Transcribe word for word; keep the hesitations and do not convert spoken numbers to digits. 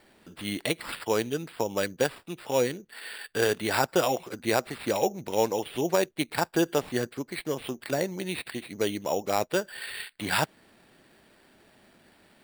Die Ex-Freundin von meinem besten Freund, äh, die hatte auch die hat sich die Augenbrauen auch so weit gekattet, dass sie halt wirklich noch so 'n kleinen Ministrich über jedem Auge hatte. Die hat